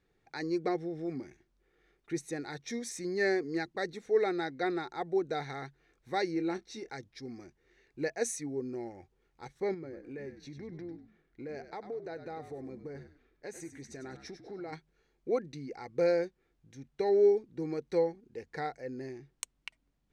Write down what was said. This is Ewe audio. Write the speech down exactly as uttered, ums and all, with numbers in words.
anyigba ʋuʋu me. Christian Atsu si nye miakpadziƒola na Ghana abodaha va yi la tsi adzo me le esi wònɔ aƒe me le dziɖuɖu le abodada vɔ megbe. Esi Christian Atsu ku la, woɖii abe dutɔwo dometɔ ɖeka ene.